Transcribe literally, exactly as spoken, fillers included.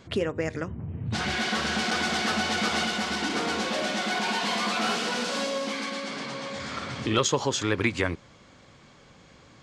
Quiero verlo. Los ojos le brillan.